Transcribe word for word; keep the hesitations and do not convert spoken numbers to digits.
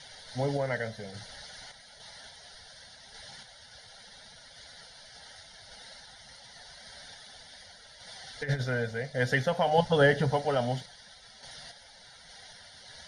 Muy buena canción. Sí, sí, sí, sí. Eh, Se hizo famoso, de hecho, fue por la música.